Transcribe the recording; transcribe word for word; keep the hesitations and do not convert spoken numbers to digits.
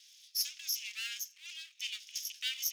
son consideradas uno de los principales